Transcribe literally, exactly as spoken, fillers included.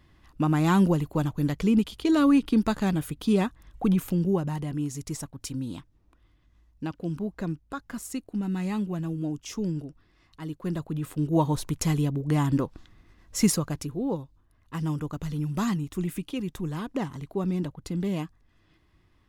Mama yangu alikuwa anakwenda kliniki kila wiki mpaka anafikia kujifungua baada ya miezi tisa kutimia. Nakumbuka mpaka siku mama yangu anaumwa uchungu, alikwenda kujifungua hospitali ya Bugando. Sisi wakati huo anaondoka pale nyumbani, tulifikiri tu labda alikuwa ameenda kutembea.